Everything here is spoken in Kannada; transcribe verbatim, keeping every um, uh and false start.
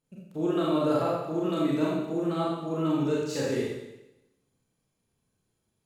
ಪೂರ್ಣಮದಃ ಪೂರ್ಣಮಿದಂ ಪೂರ್ಣಾತ್ ಪೂರ್ಣಮುದಚ್ಯತೆ